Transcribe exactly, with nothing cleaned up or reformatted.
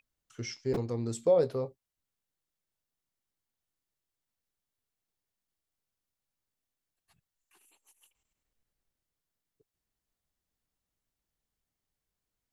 ce que je fais en termes de sport, et toi?